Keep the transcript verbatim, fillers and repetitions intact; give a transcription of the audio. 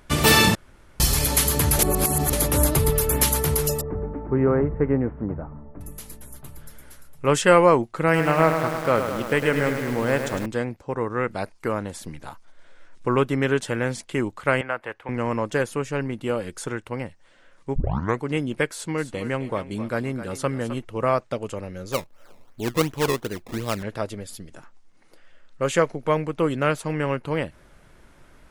브이오에이 세계뉴스입니다. 러시아와 우크라이나가 각각 이백여 명 규모의 전쟁 포로를 맞교환했습니다. 볼로디미르 젤렌스키 우크라이나 대통령은 어제 소셜미디어 X를 통해 우크라이나 군인 이백이십사 명과 민간인 여섯 명이 돌아왔다고 전하면서 모든 포로들의 귀환을 다짐했습니다. 러시아 국방부도 이날 성명을 통해